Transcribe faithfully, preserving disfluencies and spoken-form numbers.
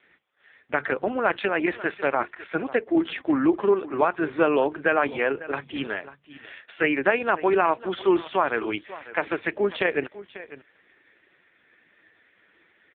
Dacă omul acela este sărac, să nu te culci cu lucrul luat zălog de la el la tine, să îl dai înapoi la apusul soarelui, ca să se culce în...